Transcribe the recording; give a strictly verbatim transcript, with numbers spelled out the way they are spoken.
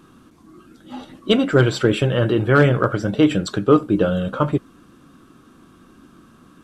Image registration and invariant representations could both be done in a computer.